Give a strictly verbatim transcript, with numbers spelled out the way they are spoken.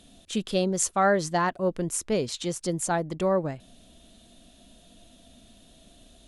She came as far as that open space just inside the doorway.